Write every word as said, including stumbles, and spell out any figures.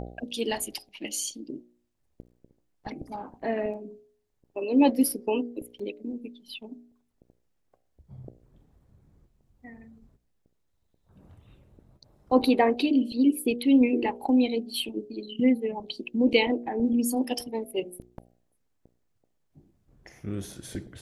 Ok, là, c'est trop facile. Attends, euh, bon, donne-moi deux secondes parce qu'il y a pas mal de questions. Euh, Ok, dans quelle ville s'est tenue la première édition des Jeux olympiques modernes en mille huit cent quatre-vingt-seize? Je- C'est c'est-